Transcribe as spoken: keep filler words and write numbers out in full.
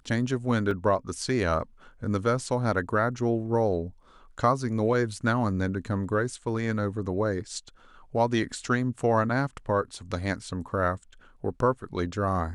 Change of wind had brought the sea up, and the vessel had a gradual roll, causing the waves now and then to come gracefully in over the waist, while the extreme fore and aft parts of the handsome craft were perfectly dry.